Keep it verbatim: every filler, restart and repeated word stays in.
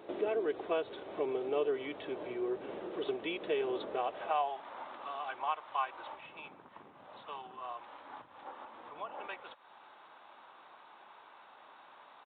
got a request from another YouTube viewer for some details about how uh, I modified this machine. So um, I wanted to make this